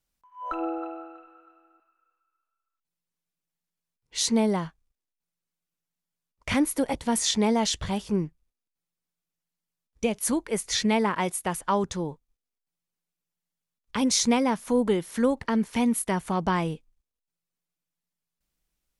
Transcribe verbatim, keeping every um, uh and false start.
Schneller. Kannst du etwas schneller sprechen? Der Zug ist schneller als das Auto. Ein schneller Vogel flog am Fenster vorbei.